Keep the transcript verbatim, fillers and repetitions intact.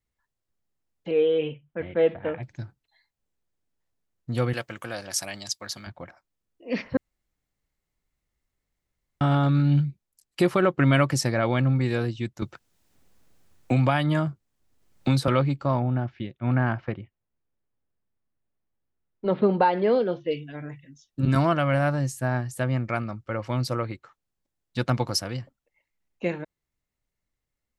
Sí, perfecto. Exacto. Yo vi la película de las arañas, por eso me acuerdo. Am, ¿qué fue lo primero que se grabó en un video de YouTube? ¿Un baño, un zoológico o una, fie- una feria? ¿No fue un baño? No sé, la verdad es que no sé. No, la verdad está, está bien random, pero fue un zoológico. Yo tampoco sabía. Qué raro.